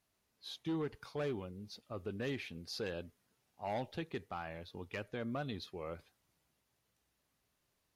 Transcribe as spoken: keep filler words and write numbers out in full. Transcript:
Stuart Klawans of The Nation said, "All ticket buyers will get their money's worth".